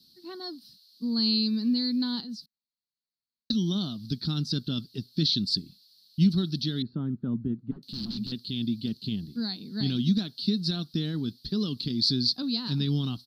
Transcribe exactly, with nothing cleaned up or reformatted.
they're kind of lame, and they're not as... I love the concept of efficiency. You've heard the Jerry Seinfeld bit, get candy, get candy, get candy. Right, right. You know, you got kids out there with pillowcases. Oh, yeah. And they want to